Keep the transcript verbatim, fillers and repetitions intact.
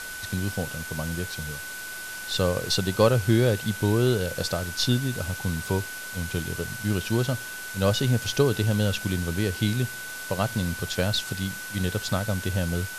Det er en udfordring for mange virksomheder. Så, så det er godt at høre, at I både er startet tidligt og har kunnet få eventuelle nye ressourcer, men også I har forstået det her med at skulle involvere hele forretningen på tværs, fordi vi netop snakker om det her med